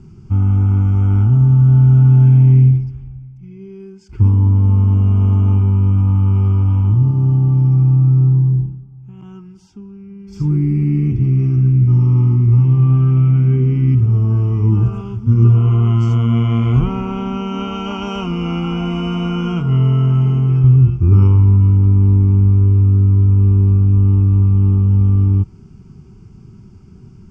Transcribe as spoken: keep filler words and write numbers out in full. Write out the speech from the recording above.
Sweet in the light of love, love.